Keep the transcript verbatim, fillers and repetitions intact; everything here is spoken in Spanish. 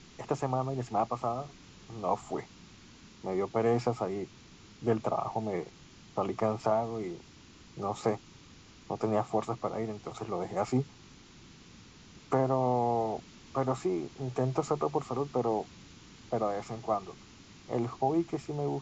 esta semana y la semana pasada no fui. Me dio pereza salir del trabajo, me salí cansado y no sé, no tenía fuerzas para ir, entonces lo dejé así. Pero, pero sí, intento hacerlo por salud, pero, pero de vez en cuando. El hobby que sí me gusta